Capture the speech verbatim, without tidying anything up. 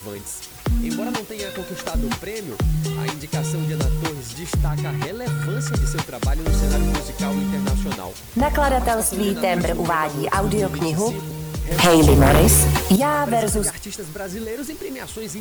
Embora não tenha conquistado o prêmio, a indicação de Ana Torres destaca a relevância de seu trabalho no cenário musical internacional. Nakladatelství Tembr uvádí audioknihu Hayley Morris, Já versus artistas brasileiros em premiações